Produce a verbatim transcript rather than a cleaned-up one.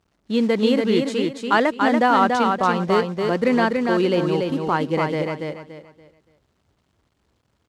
இந்த நீர்வீழ்ச்சி அலக்நந்தா ஆற்றில் பாய்ந்து பத்ரிநாத் கோயிலை நோக்கி பாய்கிறது.